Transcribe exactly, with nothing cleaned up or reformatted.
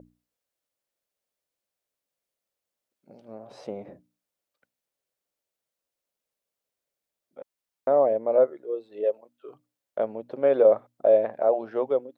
Ah, sim. Não, é maravilhoso e é muito é muito melhor. É, ah, o jogo é muito